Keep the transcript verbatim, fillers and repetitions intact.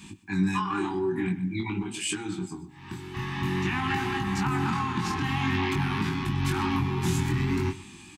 And then now we're going to be doing a bunch of shows with them. Down at the Taco Stadium.